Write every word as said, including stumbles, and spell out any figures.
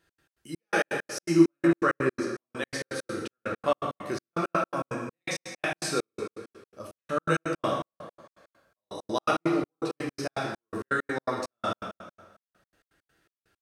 you gotta see who my new friend is on the next episode of Turn and Pump, because coming up on the next episode of Turn and Pump, a lot of people want to make this happen for a very long time.